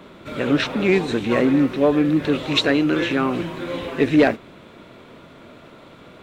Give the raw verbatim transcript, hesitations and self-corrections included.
Eram escolhidos, havia aí muito, muito artista aí na região. Havia